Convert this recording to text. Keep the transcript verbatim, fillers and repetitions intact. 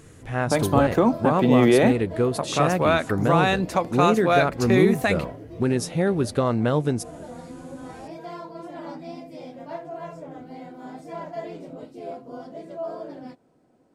Passed Thanks, away. Michael. Happy New Year. Made a ghost top Shaggy class work. for Melvin. Ryan, top class Later work got too. Removed, Thank though. you. When his hair was gone, Melvin's...